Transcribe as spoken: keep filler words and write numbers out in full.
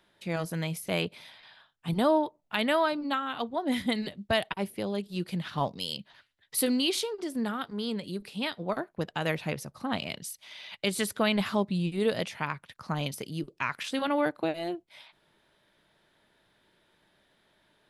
materials and they say, I know, I know I'm not a woman, but I feel like you can help me. So niching does not mean that you can't work with other types of clients. It's just going to help you to attract clients that you actually want to work with.